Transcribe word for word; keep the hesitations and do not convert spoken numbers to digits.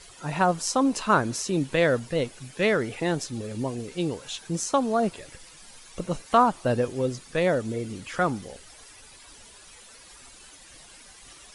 I have sometimes seen bear baked very handsomely among the English, and some like it, but the thought that it was bear made me tremble.